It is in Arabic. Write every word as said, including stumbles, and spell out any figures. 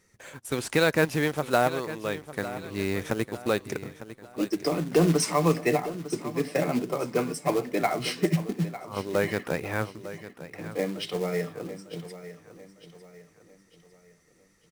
بس المشكلة ما كانش بينفع في الألعاب الأونلاين، كان بيخليك أوفلاين كده. كنت بتقعد جنب اصحابك تلعب، كنت فعلا بتقعد جنب اصحابك تلعب. والله كانت أيام. كانت ايام مش طبيعيه خالص.